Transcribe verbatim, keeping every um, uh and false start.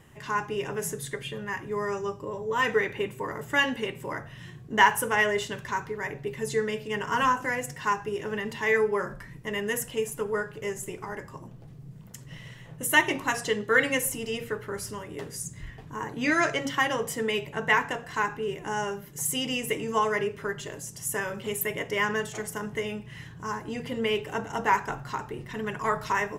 copy of a subscription that your local library paid for or a friend paid for, that's a violation of copyright because you're making an unauthorized copy of an entire work, and in this case the work is the article. The second question, burning a C D for personal use. Uh, you're entitled to make a backup copy of C Ds that you've already purchased. So in case they get damaged or something, uh, you can make a, a backup copy, kind of an archival